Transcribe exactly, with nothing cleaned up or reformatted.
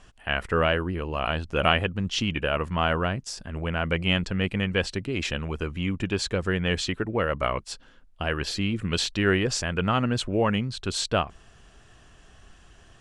After I realized that I had been cheated out of my rights, and when I began to make an investigation with a view to discovering their secret whereabouts, I received mysterious and anonymous warnings to stop.